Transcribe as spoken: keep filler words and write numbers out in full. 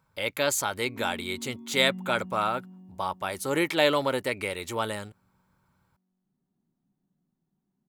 एका सादे गाडयेचें चेंप काडपाक बापायचो रेट लायलो मरे त्या गॅरेजवाल्यान.